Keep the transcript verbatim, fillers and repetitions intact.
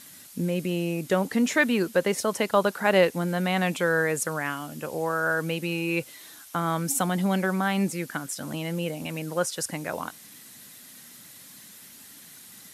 maybe don't contribute, but they still take all the credit when the manager is around, or maybe um, someone who undermines you constantly in a meeting. I mean, the list just can go on.